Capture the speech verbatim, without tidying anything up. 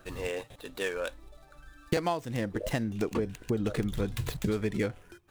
in here to do it. Get Miles in here and pretend that we're we're looking for to do a video.